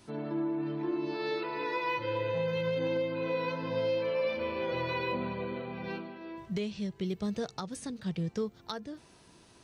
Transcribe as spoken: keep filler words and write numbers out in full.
දේහය පිළිබඳ අවසන් කටයුතු අද